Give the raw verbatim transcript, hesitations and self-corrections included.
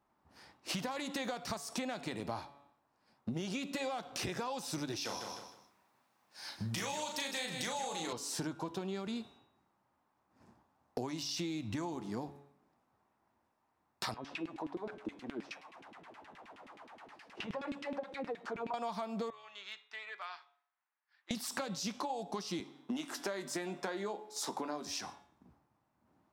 左手が助けなければ、右手は怪我をするでしょう。両手で料理をすることにより、美味しい料理を楽しむことができるでしょう。左手だけで車のハンドルを握っていれば、いつか事故を起こし、肉体全体を損なうでしょう。